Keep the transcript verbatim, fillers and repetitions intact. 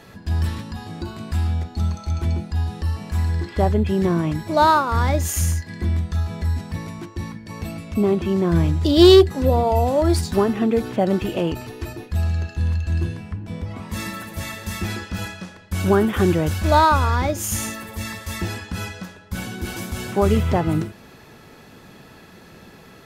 seventy-nine plus ninety-nine equals one hundred seventy-eight. one hundred plus forty-seven